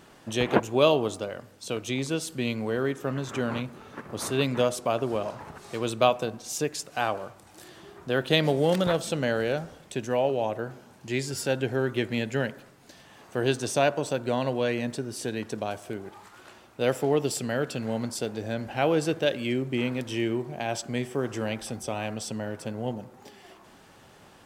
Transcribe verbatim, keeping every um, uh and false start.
Jacob's well was there. So Jesus, being wearied from his journey, was sitting thus by the well. It was about the sixth hour. There came a woman of Samaria to draw water. Jesus said to her, "Give me a drink." For his disciples had gone away into the city to buy food. Therefore the Samaritan woman said to him, "How is it that you, being a Jew, ask me for a drink, since I am a Samaritan woman?"